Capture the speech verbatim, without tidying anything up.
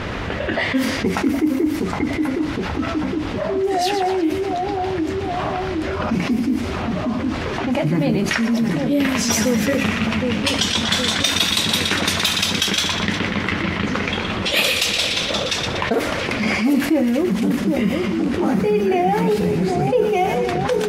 Get the minutes. Yes. Hello. Hello. Hello.